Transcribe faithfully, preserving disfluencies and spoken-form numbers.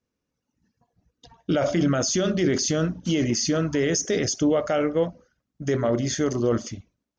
La filmación, dirección y edición de este estuvo a cargo de Mauricio Rudolphy.